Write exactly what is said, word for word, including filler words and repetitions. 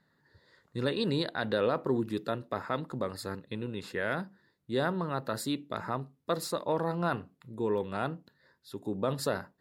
Nilai ini adalah perwujudan paham kebangsaan Indonesia yang mengatasi paham perseorangan, golongan, suku bangsa